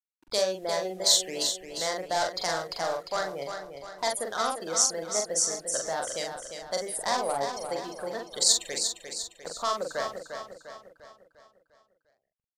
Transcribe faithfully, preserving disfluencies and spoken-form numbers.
Day Man in the Street, Man About Town, California, has an obvious magnificence about him that is allied to the eucalyptus tree, the pomegranate.